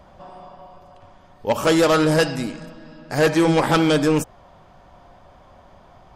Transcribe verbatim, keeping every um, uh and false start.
وخير الهدي هدي محمد